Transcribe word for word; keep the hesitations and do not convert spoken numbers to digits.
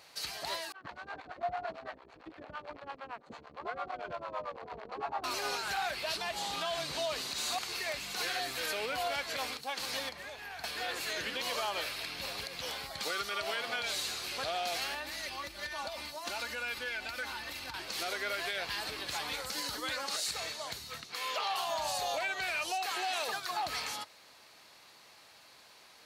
That match is null and void. So this match doesn't technically exist, if you think about it. Wait a minute, wait a minute. Uh, not a good idea, not a, not a good idea. Wait a minute, a low blow.